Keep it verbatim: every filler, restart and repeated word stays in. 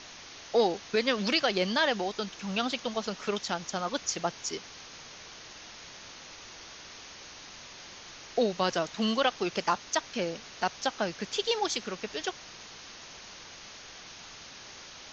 어, 왜냐면 우리가 옛날에 먹었던 경양식 돈가스는 그렇지 않잖아. 그치? 맞지? 오, 맞아. 동그랗고 이렇게 납작해. 납작하게. 그 튀김옷이 그렇게 뾰족,